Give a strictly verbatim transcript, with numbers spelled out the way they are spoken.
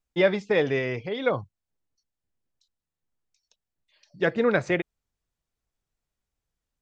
¿Ya viste el de Halo? Ya tiene una serie.